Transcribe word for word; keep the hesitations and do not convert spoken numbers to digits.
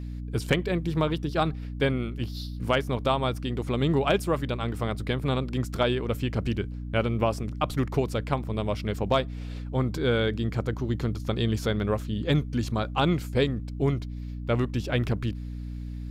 es fängt endlich mal richtig an, denn ich weiß noch damals gegen Doflamingo, als Ruffy dann angefangen hat zu kämpfen, dann ging es drei oder vier Kapitel. Ja, dann war es ein absolut kurzer Kampf und dann war es schnell vorbei. Und äh, gegen Katakuri könnte es dann ähnlich sein, wenn Ruffy endlich mal anfängt und da wirklich ein Kapitel